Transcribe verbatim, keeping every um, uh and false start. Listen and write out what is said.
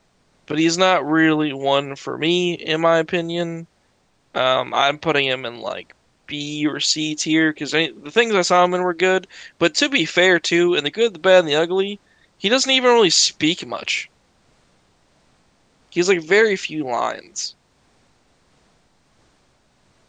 but he's not really one for me, in my opinion. Um, I'm putting him in like B or C tier because the things I saw him in were good. But to be fair, too, in the good, the bad, and the ugly, he doesn't even really speak much. He's like very few lines.